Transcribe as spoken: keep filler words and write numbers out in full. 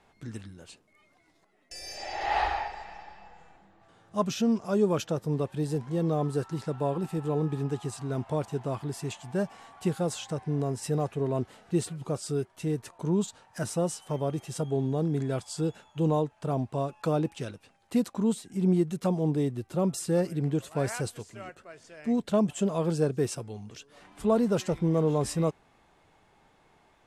bildirirlər. ABŞ-ın Ayova ştatında prezidentliyə namizədliklə bağlı fevralın birində keçirilən partiya daxili seçkidə Texas ştatından senator olan respublikaçı Ted Cruz əsas favorit hesab olunan milyardçı Donald Trumpa qalib gəlib. Ted Cruz iyirmi yeddi tam onda yeddi, Trump isə iyirmi dörd faiz səs toplayıb. Bu, Trump üçün ağır zərbə hesab olunur. Florida ştatından olan senator